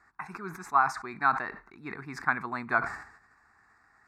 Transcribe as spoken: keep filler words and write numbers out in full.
I think it was this last week, not that, you know, he's kind of a lame duck.